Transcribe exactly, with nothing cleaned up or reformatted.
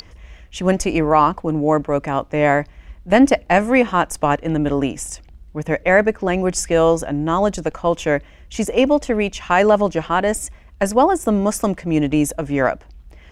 She went to Iraq when war broke out there, then to every hotspot in the Middle East. With her Arabic language skills and knowledge of the culture, she's able to reach high-level jihadists as well as the Muslim communities of Europe.